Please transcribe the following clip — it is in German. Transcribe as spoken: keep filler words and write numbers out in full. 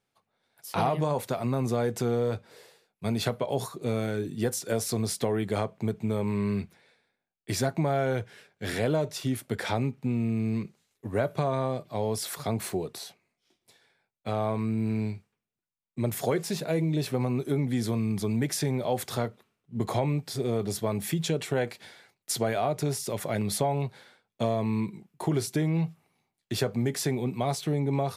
So, aber ja. auf der anderen Seite, man, ich habe auch äh, jetzt erst so eine Story gehabt mit einem, ich sag mal, relativ bekannten Rapper aus Frankfurt. Ähm, man freut sich eigentlich, wenn man irgendwie so einen so einen Mixing-Auftrag bekommt. Äh, das war ein Feature-Track, zwei Artists auf einem Song. Ähm, cooles Ding. Ich habe Mixing und Mastering gemacht.